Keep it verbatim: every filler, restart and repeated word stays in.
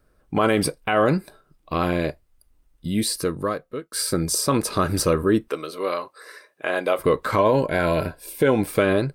My name's Aaron. I used to write books and sometimes I read them as well. And I've got Carl, our film fan.